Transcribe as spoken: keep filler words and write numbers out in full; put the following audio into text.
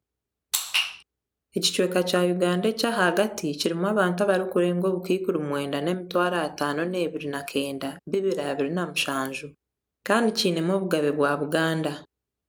Ekicweka kya Uganda eky'ahagati kirimu abantu abarikurenga obukaikuru mwenda n'emitwaro ataano n'ebiri na kenda bibiri abiri na mushanju kandi kiinemu obugabe bwa Buganda.